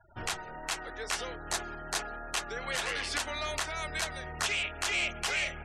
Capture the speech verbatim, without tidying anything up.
I guess so. They wait for this shit for a long time, didn't they? Yeah, yeah, yeah.